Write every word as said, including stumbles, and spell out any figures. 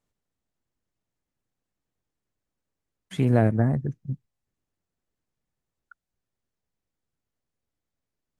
Sí, la verdad, eso sí.